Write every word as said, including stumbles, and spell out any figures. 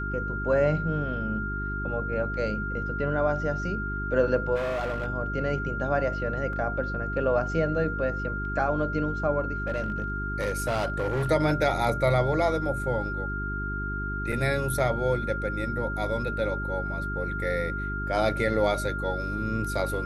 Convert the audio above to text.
que tú puedes, mmm, como que, ok, esto tiene una base así, pero le puedo, a lo mejor tiene distintas variaciones de cada persona que lo va haciendo y pues siempre, cada uno tiene un sabor diferente. Exacto, justamente hasta la bola de mofongo tiene un sabor dependiendo a dónde te lo comas, porque cada quien lo hace con un sazón